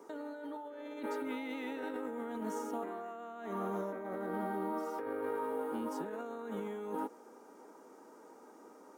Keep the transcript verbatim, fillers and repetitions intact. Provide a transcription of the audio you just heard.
And wait here in the silence until you